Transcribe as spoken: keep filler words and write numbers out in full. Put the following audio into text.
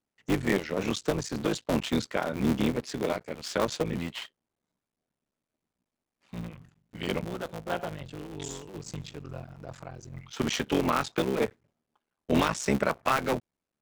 E vejo, ajustando esses dois pontinhos, cara, ninguém vai te segurar, cara. O céu é o seu limite. Hum, viram? Muda completamente o, o sentido da, da frase, né? Substitua o mas pelo e. O mas sempre apaga o